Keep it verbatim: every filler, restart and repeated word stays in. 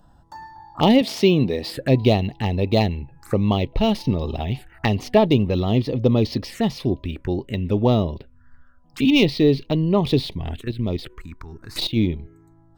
I have seen this again and again from my personal life and studying the lives of the most successful people in the world. Geniuses are not as smart as most people assume.